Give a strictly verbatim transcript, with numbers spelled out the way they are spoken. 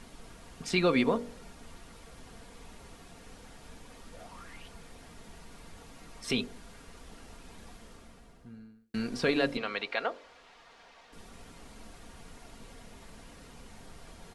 ¿Sigo vivo? Sí. Mm, ¿Soy latinoamericano?